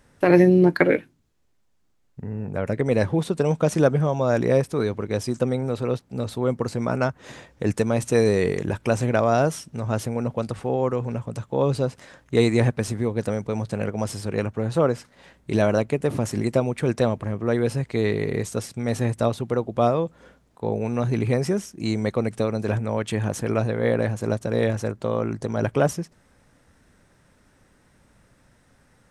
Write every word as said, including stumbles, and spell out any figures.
estar haciendo una carrera. Mm, La verdad que mira, justo tenemos casi la misma modalidad de estudio, porque así también nosotros nos suben por semana el tema este de las clases grabadas, nos hacen unos cuantos foros, unas cuantas cosas, y hay días específicos que también podemos tener como asesoría de los profesores. Y la verdad que te facilita mucho el tema. Por ejemplo, hay veces que estos meses he estado súper ocupado con unas diligencias y me he conectado durante las noches a hacer los deberes, a hacer las tareas, a hacer todo el tema de las clases.